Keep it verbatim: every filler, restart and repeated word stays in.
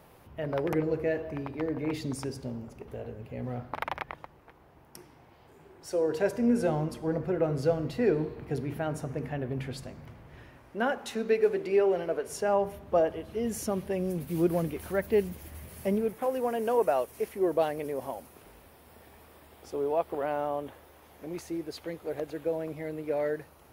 And uh, we're going to look at the irrigation system. Let's get that in the camera. So we're testing the zones. We're going to put it on zone two because we found something kind of interesting. Not too big of a deal in and of itself, but it is something you would want to get corrected and you would probably want to know about if you were buying a new home. So we walk around and we see the sprinkler heads are going here in the yard.